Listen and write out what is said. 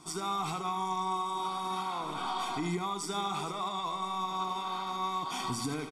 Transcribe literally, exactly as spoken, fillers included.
زهرا یا زهرا